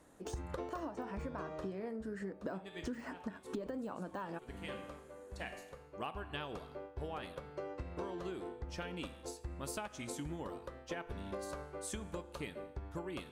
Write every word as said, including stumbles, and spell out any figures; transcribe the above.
他好像还是把别人就是呃就是别的鸟的蛋。Text Robert Nawa Hawaiian, Earl Liu Chinese, Masachi Sumura Japanese, Sue Book Kim Korean,